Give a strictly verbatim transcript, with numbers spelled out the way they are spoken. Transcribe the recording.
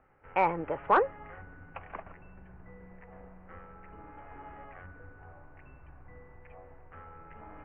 And this one.